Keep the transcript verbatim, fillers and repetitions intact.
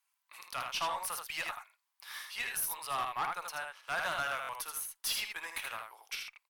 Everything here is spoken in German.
Dann schauen wir uns das Bier an. Hier ist unser Marktanteil leider, leider Gottes tief in den Keller gerutscht.